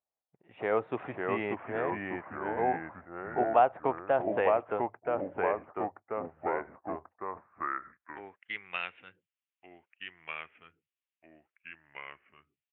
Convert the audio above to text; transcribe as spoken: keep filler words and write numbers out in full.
Já é o suficiente, já é o suficiente, né? O, o básico que tá o certo. Básico que tá o certo. Básico que tá o certo. Básico que tá certo. Pô, que massa. Pô, que massa. Pô, que massa.